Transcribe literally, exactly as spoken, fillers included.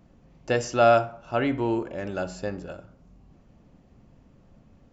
Tesla Haribo and La Senza